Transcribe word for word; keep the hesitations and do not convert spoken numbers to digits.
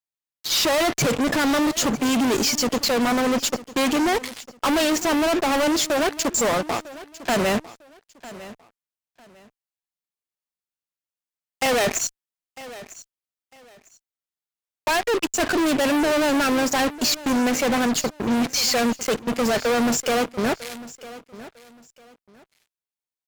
Şöyle teknik anlamda çok bilgili, işi çekip çevirme anlamında çok bilgili ama insanlara davranış olarak çok zorba. Hani. Evet. Evet. Evet. Bence bir takım liderin bu önemli özellikle iş bilmesi ya da hani çok müthiş teknik özellikler olması gerekmiyor.